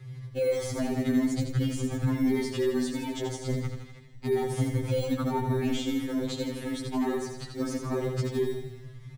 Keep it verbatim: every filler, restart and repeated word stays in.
This way the domestic peace of the Prime Minister was readjusted, and that sympathy and cooperation for which he had first asked was accorded to him.